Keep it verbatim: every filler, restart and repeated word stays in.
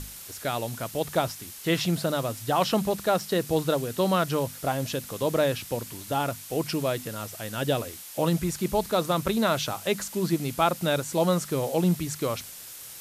es ká lomka podcasty. Teším sa na vás v ďalšom podcaste, pozdravuje Tomáčo, prajem všetko dobré, športu zdar, počúvajte nás aj naďalej. Olympijský podcast vám prináša exkluzívny partner Slovenského olympijského športu.